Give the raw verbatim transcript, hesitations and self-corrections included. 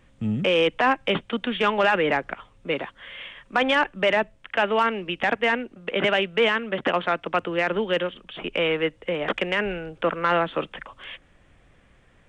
mm. eta ez dutuz joango da beraka, bera. Baina, berakadoan bitartean, ere bai bean, beste gauza bat topatu behar du, gero, e, bet, e, azkenean tornadoa sortzeko.